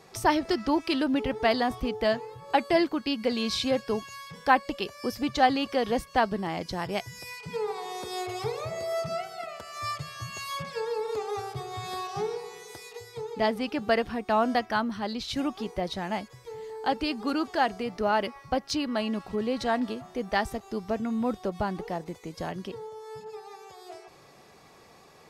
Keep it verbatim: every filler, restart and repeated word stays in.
ਸਾਹਿਬ ਤੋਂ ਦੋ ਕਿਲੋਮੀਟਰ ਪਹਿਲਾਂ ਸਥਿਤ ਅਟਲ ਕੁਟੀ ਗਲੇਸ਼ੀਅਰ ਤੋਂ ਕੱਟ ਕੇ ਉਸ ਵਿਚਾਲੇ ਇੱਕ ਰਸਤਾ ਬਣਾਇਆ ਜਾ ਰਿਹਾ ਹੈ। ਦੱਸਦੇ ਕਿ ਬਰਫ਼ ਹਟਾਉਣ ਦਾ ਕੰਮ ਹਾਲੇ ਸ਼ੁਰੂ ਕੀਤਾ ਜਾਣਾ ਹੈ ਅਤੇ ਗੁਰੂ ਘਰ ਦੇ ਦੁਆਰ ਪੱਚੀ ਮਈ ਨੂੰ ਖੋਲੇ ਜਾਣਗੇ ਤੇ ਦਸ ਅਕਤੂਬਰ ਨੂੰ ਮੁੜ ਤੋਂ ਬੰਦ ਕਰ ਦਿੱਤੇ ਜਾਣਗੇ।